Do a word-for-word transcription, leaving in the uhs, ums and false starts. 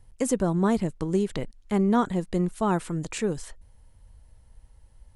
Isabel might have believed it and not have been far from the truth.